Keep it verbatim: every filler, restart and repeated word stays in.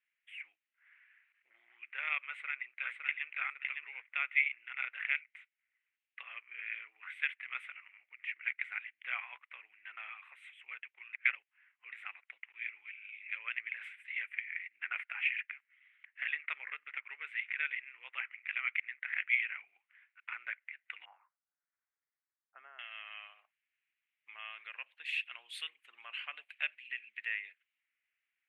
السوق. وده مثلا انت اتكلمت عن التجربة بتاعتي ان انا دخلت طب وخسرت مثلا وما كنتش مركز على الابداع اكتر، وان انا اخصص وقت كله واركز على التطوير والجوانب الاساسية في ان انا افتح شركة. هل انت مريت بتجربة زي كده؟ لان واضح من كلامك ان انت خبير او عندك اطلاع. انا ما جربتش، انا وصلت لمرحلة قبل البداية،